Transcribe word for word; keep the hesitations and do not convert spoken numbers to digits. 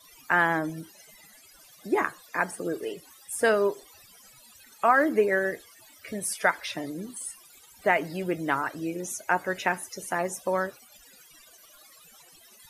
Um, yeah, absolutely. So are there constructions that you would not use upper chest to size for?